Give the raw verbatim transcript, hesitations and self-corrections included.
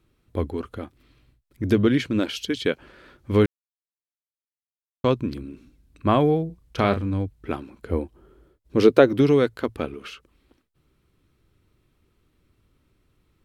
pagórka. Gdy byliśmy na szczycie, pod nim małą, czarną plamkę, może tak dużą jak kapelusz.